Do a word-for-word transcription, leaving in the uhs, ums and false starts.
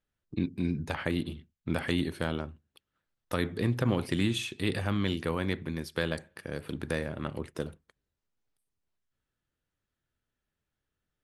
م- م- ده حقيقي، ده حقيقي فعلا. طيب انت ما قلتليش ايه اهم الجوانب بالنسبة لك في البداية؟ انا قلت لك.